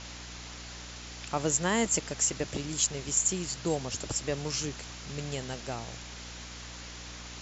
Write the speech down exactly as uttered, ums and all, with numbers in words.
А вы знаете, как себя прилично вести из дома, чтобы себя мужик мне нагал?